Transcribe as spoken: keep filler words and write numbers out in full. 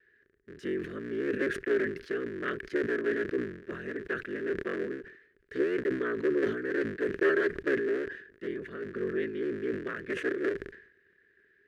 जेव्हा मी रेस्टॉरंटच्या मागच्या दरवाजातून बाहेर टाकलेलं पाऊल थेट मागून वाहणाऱ्या गटारात पडलं तेव्हा गृहिणी मी मागे सरलो.